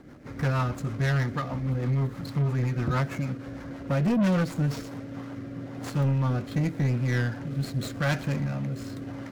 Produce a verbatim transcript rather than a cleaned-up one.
God, it's a bearing problem. They move smoothly in either direction. But I did notice this, some uh, chafing here, just some scratching on this